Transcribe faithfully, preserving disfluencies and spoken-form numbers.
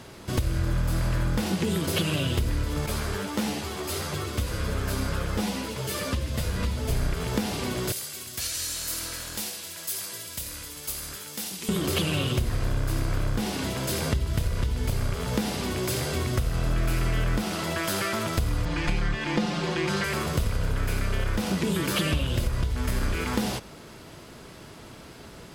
Be gay. Be gay. Be gay.